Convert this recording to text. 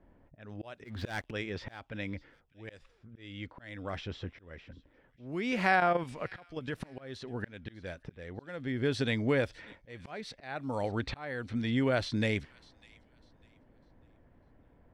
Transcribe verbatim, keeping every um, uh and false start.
and what exactly is happening with the Ukraine-Russia situation. We have a couple of different ways that we're going to do that today. We're going to be visiting with a Vice Admiral retired from the U S Navy.